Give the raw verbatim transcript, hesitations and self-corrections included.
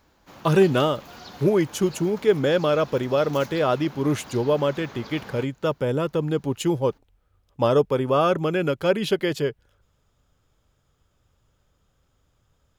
અરે ના! હું ઈચ્છું છું કે મેં મારા પરિવાર માટે "આદિપુરુષ" જોવા માટે ટિકિટ ખરીદતા પહેલાં તમને પૂછ્યું હોત. મારો પરિવાર મને નકારી શકે છે.